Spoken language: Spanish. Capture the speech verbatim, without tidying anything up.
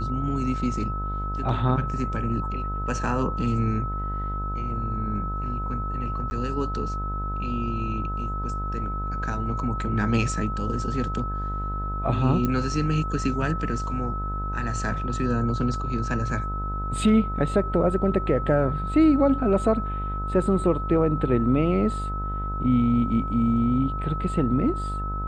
es muy difícil. Yo tuve que Ajá. participar el, el año pasado en, en, en el, cuen- en el conteo de votos y, y, pues ten- a cada uno como que una mesa y todo eso, ¿cierto? Ajá. Y no sé si en México es igual, pero es como al azar, los ciudadanos son escogidos al azar. Sí, exacto. Haz de cuenta que acá, sí, igual, al azar, se hace un sorteo entre el mes y, y, y creo que es el mes.